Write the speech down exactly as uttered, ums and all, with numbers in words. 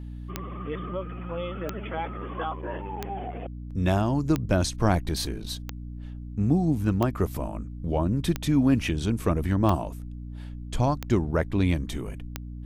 We smoked the planes at the track at the south end. Now the best practices. Move the microphone one to two inches in front of your mouth. Talk directly into it.